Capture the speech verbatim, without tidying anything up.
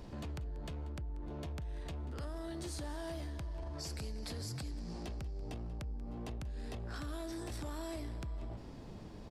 Blowing desire, skin to skin.